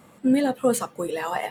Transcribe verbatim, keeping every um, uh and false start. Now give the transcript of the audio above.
มันไม่รับโทรศัพท์กูอีกแล้วอะแอม